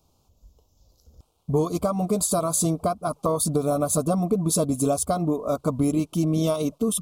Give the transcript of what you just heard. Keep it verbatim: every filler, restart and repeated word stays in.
Bu Ika, mungkin secara singkat atau sederhana saja mungkin bisa dijelaskan Bu, kebiri kimia itu